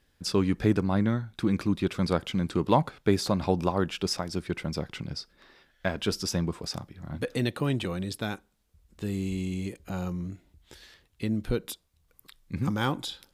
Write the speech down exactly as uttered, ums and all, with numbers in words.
So you pay the miner to include your transaction into a block based on how large the size of your transaction is. Uh, just the same with Wasabi, right? But in a coin join, is that the um, input mm-hmm. amount?